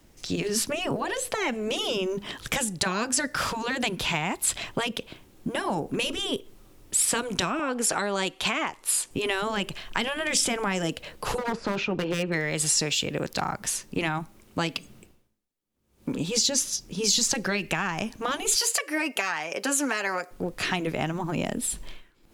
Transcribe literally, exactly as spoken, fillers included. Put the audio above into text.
Excuse me? What does that mean? Because dogs are cooler than cats? Like, no, maybe some dogs are like cats, you know? Like, I don't understand why, like, cool social behavior is associated with dogs, you know? Like, he's just, he's just a great guy. Monty's just a great guy. It doesn't matter what, what kind of animal he is.